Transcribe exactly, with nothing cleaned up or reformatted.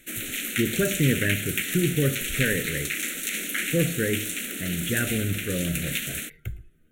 The equestrian events were two-horse chariot race, horse race, and javelin throw on horseback.